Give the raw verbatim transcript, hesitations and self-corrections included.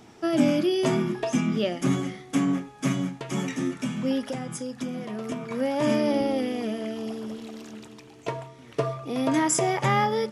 But it is, yeah. We got to get away. And I said,